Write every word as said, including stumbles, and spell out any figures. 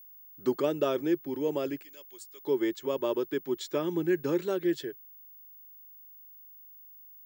દુકાનદારને પૂર્વ માલિકીના પુસ્તકો વેચવા બાબતે પૂછતાં મને ડર લાગે છે.